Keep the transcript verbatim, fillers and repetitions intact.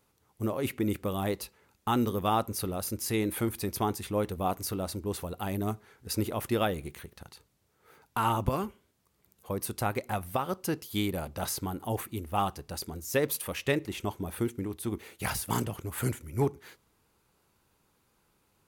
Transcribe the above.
Und auch ich bin nicht bereit, andere warten zu lassen, zehn, fünfzehn, zwanzig Leute warten zu lassen, bloß weil einer es nicht auf die Reihe gekriegt hat. Aber heutzutage erwartet jeder, dass man auf ihn wartet, dass man selbstverständlich nochmal fünf Minuten zugibt. Ja, es waren doch nur fünf Minuten.